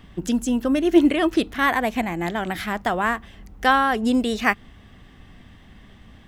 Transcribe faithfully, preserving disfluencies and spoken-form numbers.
จริงๆก็ไม่ได้เป็นเรื่องผิดพลาดอะไรขนาดนั้นหรอกนะคะแต่ว่าก็ยินดีค่ะ